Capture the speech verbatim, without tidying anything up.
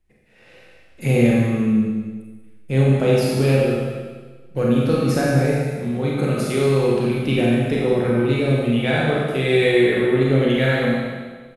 Em, es un país súper bonito, quizás no es muy conocido turísticamente como República Dominicana, porque República Dominicana